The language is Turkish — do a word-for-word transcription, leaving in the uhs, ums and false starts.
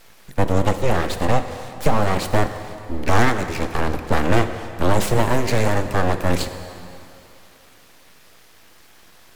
ve doğudaki ağaçlara, ki ağaçlar devam edecek aralıklarla, dolayısıyla önce yarın tarla karışık